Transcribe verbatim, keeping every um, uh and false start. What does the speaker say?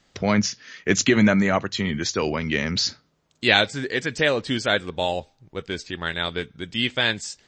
points, it's giving them the opportunity to still win games. Yeah, it's a, it's a tale of two sides of the ball with this team right now. The, the defense